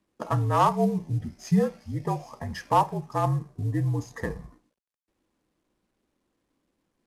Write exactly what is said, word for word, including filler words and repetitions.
an Nahrung induziert jedoch ein Sparprogramm in den Muskeln.